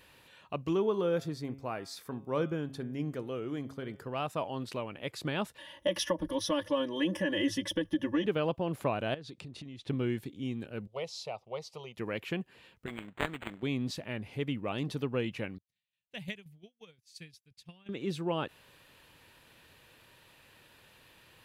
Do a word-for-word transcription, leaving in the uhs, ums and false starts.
A blue alert is in place from Roebourne to Ningaloo, including Karratha, Onslow and Exmouth. Ex-tropical cyclone Lincoln is expected to redevelop on Friday as it continues to move in a west-southwesterly direction, bringing damaging winds and heavy rain to the region. The head of Woolworths says the time is right.